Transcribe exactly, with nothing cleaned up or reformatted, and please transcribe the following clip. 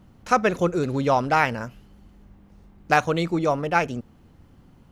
ถ้าเป็นคนอื่นกูยอมได้นะแต่คนนี้กูยอมไม่ได้จริง